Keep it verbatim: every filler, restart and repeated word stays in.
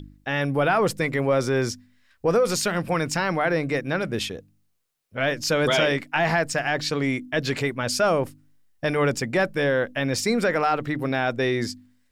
And what I was thinking was, is, well, there was a certain point in time where I didn't get none of this shit, right? So it's right. like I had to actually educate myself in order to get there. And it seems like a lot of people nowadays,